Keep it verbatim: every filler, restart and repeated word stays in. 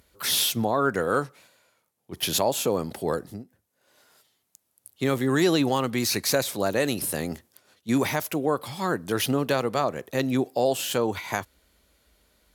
smarter, which is also important. You know, if you really want to be successful at anything, you have to work hard. There's no doubt about it. And you also have